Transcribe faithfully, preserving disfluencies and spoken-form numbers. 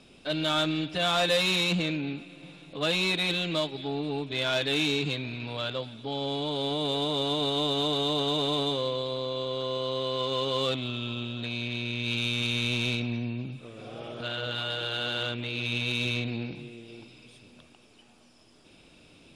أنعمت عليهم غير المغضوب عليهم ولا الضالين آمين.